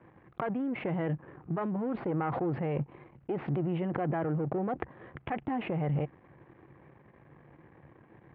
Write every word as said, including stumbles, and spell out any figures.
قدیم شہر بمبھور سے ماخوذ ہے۔ اس ڈویژن کا دارالحکومت ٹھٹھہ شہر ہے۔